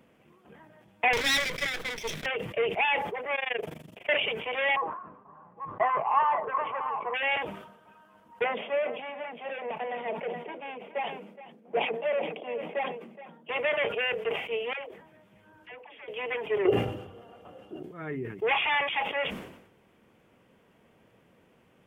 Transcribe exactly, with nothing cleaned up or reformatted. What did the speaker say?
eradicating suspect ay aad ugu fashi jireen oo aad ugu heli jireen oo soo jiidan jiray macnaha kartidiisa waxbarashkiisa gabadha ee bixiyay ay ku soo jiidan jireen waxaan xasuus